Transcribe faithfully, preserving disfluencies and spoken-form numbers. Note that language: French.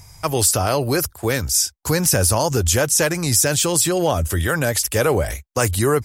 Travel style with Quince. Quince has all the jet-setting essentials you'll want for your next getaway, like Europe.